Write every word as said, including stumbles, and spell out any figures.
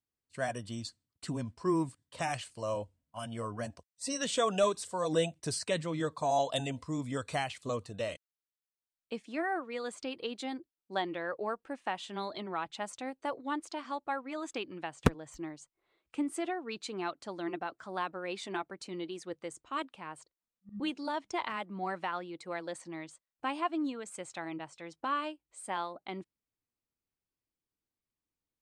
strategies to improve cash flow on your rental. See the show notes for a link to schedule your call and improve your cash flow today. If you're a real estate agent, lender, or professional in Rochester that wants to help our real estate investor listeners, consider reaching out to learn about collaboration opportunities with this podcast. We'd love to add more value to our listeners by having you assist our investors buy, sell, and